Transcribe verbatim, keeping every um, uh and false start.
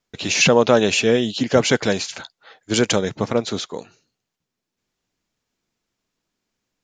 jakieś szamotanie się i kilka przekleństw, wyrzeczonych po francusku.